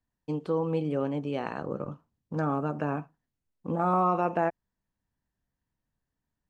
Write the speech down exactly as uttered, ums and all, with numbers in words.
Un milione di euro. No, vabbè. No, vabbè.